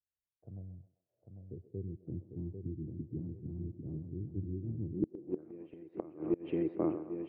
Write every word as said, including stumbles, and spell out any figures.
Também, também. Essa é tão forte de viajar e tal. Eu viajei, pá. Viajei, pá.